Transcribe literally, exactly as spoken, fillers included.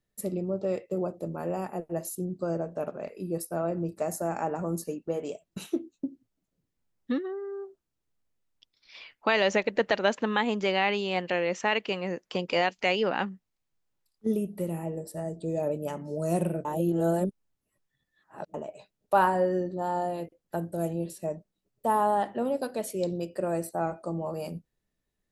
salimos de, de Guatemala a las cinco de la tarde y yo estaba en mi casa a las once y media. Mm. Bueno, o sea que te tardaste más en llegar y en regresar que en, que en quedarte ahí, va. Literal, o sea, yo ya venía muerta y lo de a la espalda, de tanto venir sentada. Lo único que sí, el micro estaba como bien.